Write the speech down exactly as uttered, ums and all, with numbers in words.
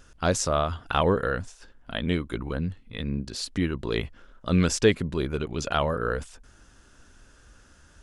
I saw our Earth. I knew, Goodwin, indisputably, unmistakably that it was our Earth.